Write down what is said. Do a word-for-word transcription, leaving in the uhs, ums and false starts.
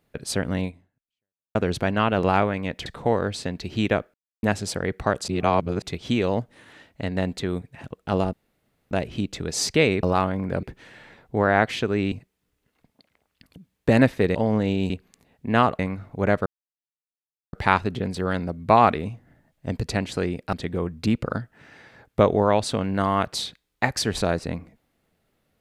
but certainly others, by not allowing it to course and to heat up necessary parts of the Adaba to heal, and then to allow that heat to escape, allowing them, we're actually benefiting only not whatever pathogens are in the body and potentially um, to go deeper, but we're also not exercising